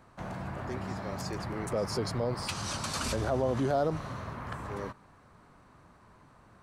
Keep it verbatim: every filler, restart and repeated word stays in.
I think he's about six months. About six months. And how long have you had him?